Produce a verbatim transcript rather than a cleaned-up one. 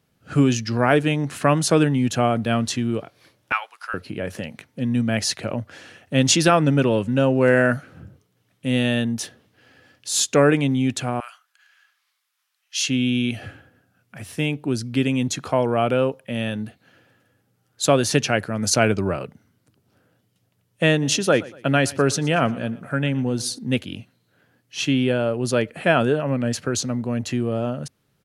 who is driving from southern Utah down to Albuquerque, I think, in New Mexico. And she's out in the middle of nowhere. And starting in Utah, she, I think, was getting into Colorado and saw this hitchhiker on the side of the road. And she's like a nice person, yeah. And her name was Nikki. She uh, was like, hey, I'm a nice person. I'm going to uh,